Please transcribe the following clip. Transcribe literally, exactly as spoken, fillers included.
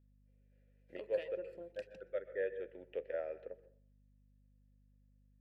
Mi okay, costa il parcheggio e tutto che altro.